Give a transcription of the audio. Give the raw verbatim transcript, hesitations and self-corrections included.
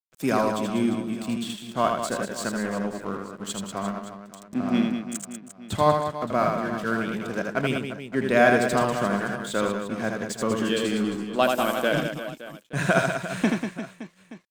theology you, you teach, taught at seminary level for, for some time. Mm-hmm. Um, talk about your journey into that. I mean, your dad is Tom Schreiner, so you had exposure to lifetime of dad.